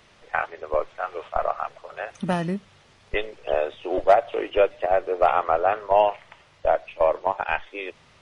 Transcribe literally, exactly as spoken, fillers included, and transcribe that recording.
تامین واکسن رو فراهم کنه. بله. این صعوبت رو ایجاد کرده و عملا ما در چهار ماه اخیر